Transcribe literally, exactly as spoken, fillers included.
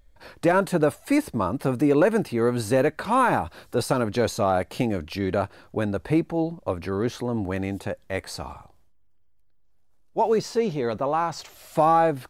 down to the fifth month of the eleventh year of Zedekiah, the son of Josiah, king of Judah, when the people of Jerusalem went into exile. What we see here are the last five